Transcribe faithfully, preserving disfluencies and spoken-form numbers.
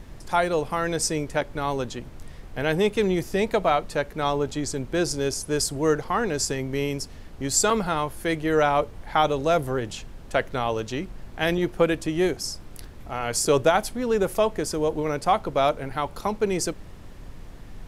titled Harnessing Technology. And I think when you think about technologies in business, this word harnessing means you somehow figure out how to leverage technology and you put it to use. Uh, so that's really the focus of what we want to talk about and how companies